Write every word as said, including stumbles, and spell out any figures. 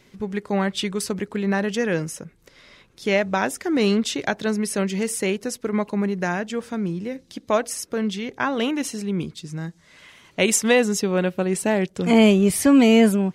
publicou um artigo sobre culinária de herança, que é basicamente a transmissão de receitas por uma comunidade ou família que pode se expandir além desses limites, né? É isso mesmo, Silvana? Eu falei certo? É isso mesmo.